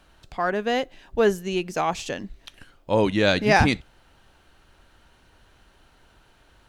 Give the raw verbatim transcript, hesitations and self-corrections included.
part of it was the exhaustion. Oh yeah, you yeah. can't